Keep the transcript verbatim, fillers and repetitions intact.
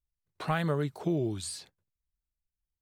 Primary cause.